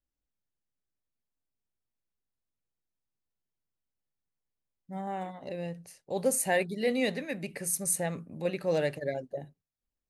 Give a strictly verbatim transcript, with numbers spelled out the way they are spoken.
Ha, evet. O da sergileniyor değil mi? Bir kısmı sembolik olarak herhalde.